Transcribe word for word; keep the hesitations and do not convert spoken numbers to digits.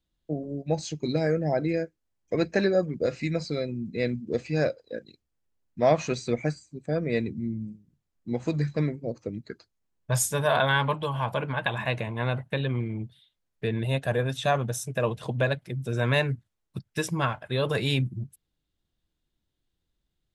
ومصر كلها عيونها عليها. فبالتالي بقى بيبقى في مثلا، يعني بيبقى فيها يعني، ما اعرفش بس بحس فاهم يعني م- المفروض نهتم بيها اكتر من كده. بس ده, ده انا برضو هعترض معاك على حاجه. يعني انا بتكلم بان هي كرياضه شعب، بس انت لو تاخد بالك انت زمان كنت تسمع رياضه ايه